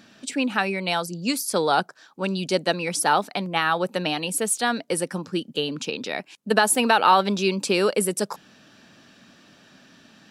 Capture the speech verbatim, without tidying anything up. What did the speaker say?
between how your nails used to look when you did them yourself and now with the Mani system is a complete game changer. The best thing about Olive and June too is it's a